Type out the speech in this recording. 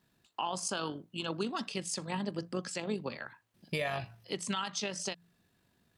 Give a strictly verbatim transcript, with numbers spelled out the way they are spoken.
also, you know, we want kids surrounded with books everywhere. Yeah. It's not just a